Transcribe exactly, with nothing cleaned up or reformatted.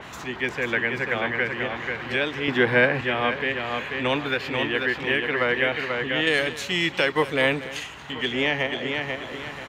इस तरीके से लगन से काम करेंगे। जल्द ही जो है यहाँ पे नॉन पोजेशन एरिया को क्लियर करवाएगा। ये अच्छी टाइप ऑफ लैंड की गलियाँ हैं।